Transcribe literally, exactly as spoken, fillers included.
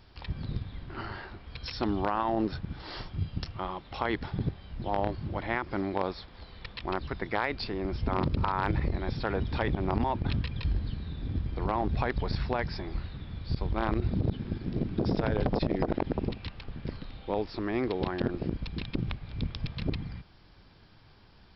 some round uh, pipe. Well, what happened was when I put the guide chains down on and I started tightening them up, the round pipe was flexing. So then I decided to weld some angle iron.